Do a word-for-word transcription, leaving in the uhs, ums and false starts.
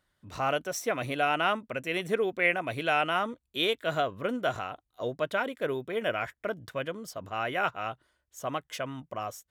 भारतस्य महिलानां प्रतिनिधिरूपेण महिलानाम् एकः वृन्दः औपचारिकरूपेण राष्ट्रध्वजं सभायाः समक्षं प्रास्तत्।